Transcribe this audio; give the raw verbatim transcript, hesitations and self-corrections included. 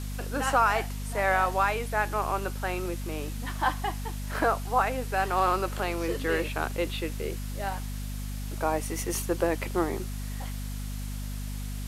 The that, site, Sarah, that, why is that not on the plane with me? Why is that not on the plane with Jerusha? It should be. Yeah. Guys, this is the Birkin room.